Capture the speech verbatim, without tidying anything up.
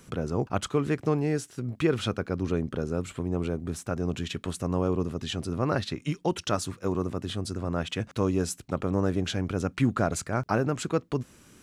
imprezą. Aczkolwiek no nie jest pierwsza taka duża impreza. Przypominam, że jakby stadion oczywiście powstanął Euro dwa tysiące dwanaście i od czasów Euro dwa tysiące dwanaście to jest na pewno największa impreza piłkarska, ale na przykład pod